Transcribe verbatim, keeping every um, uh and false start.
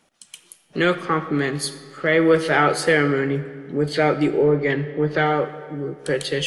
No compliments. Pray without ceremony, without the organ, without repetition.